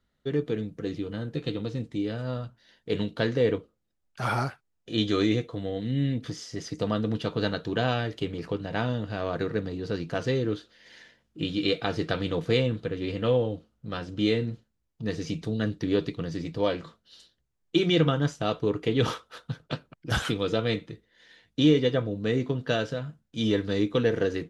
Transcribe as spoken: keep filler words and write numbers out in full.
Pero, pero impresionante que yo me sentía en un caldero. Ajá. Y yo dije como, "Mm, pues estoy tomando mucha cosa natural, que miel con naranja, varios remedios así caseros y, y acetaminofén, pero yo dije, no, más bien necesito un antibiótico, necesito algo. Y mi hermana estaba peor que yo, lastimosamente. Y ella llamó a un médico en casa y el médico le recetó